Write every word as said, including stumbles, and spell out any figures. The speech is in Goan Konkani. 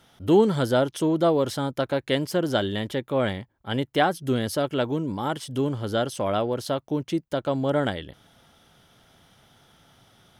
दोन हजार चोवदा वर्सा ताका कॅन्सर जाल्ल्याचें कळ्ळें आनी त्याच दुयेंसाक लागून मार्च दोन हजार सोळा वर्सा कोच्चींत ताका मरण आयलें.